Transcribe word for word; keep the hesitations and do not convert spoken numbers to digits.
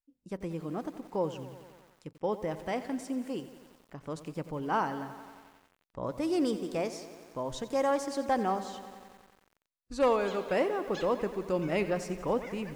για τα γεγονότα του κόσμου και πότε αυτά είχαν συμβεί, καθώς και για πολλά άλλα. «Πότε γεννήθηκες, πόσο καιρό είσαι ζωντανός?» «Ζω εδώ πέρα από τότε που το Μέγα Σηκώτη